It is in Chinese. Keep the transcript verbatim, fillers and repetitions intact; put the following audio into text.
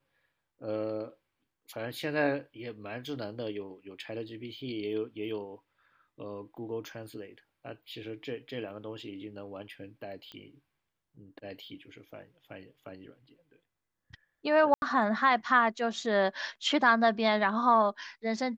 呃，反正现在也蛮智能的，有有 ChatGPT， 也有也有呃 Google Translate。那其实这这两个东西已经能完全代替，嗯，代替就是翻译翻译翻译软件，对。因为我很害怕，就是去到那边，然后人生